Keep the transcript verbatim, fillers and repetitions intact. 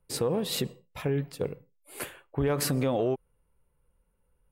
십팔 절 구약 성경 오